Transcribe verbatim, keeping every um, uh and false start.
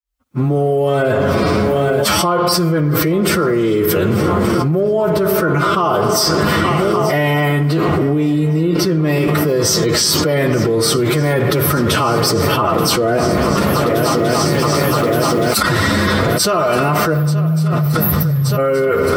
more, more types of inventory even, more different H U Ds, and we need to make this expandable so we can add different types of H U Ds, right? So, enough for so